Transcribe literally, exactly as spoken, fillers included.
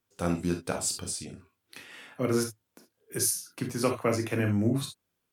dann wird das passieren. Aber das ist, es gibt jetzt auch quasi keine Moves,